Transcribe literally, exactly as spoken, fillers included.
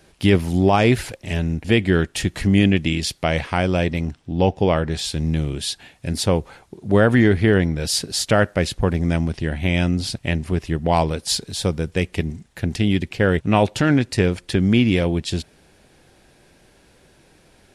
give life and vigor to communities by highlighting local artists and news. And so wherever you're hearing this, start by supporting them with your hands and with your wallets so that they can continue to carry an alternative to media, which is